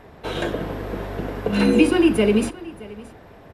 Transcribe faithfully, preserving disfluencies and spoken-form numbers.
Visualizza le missioni.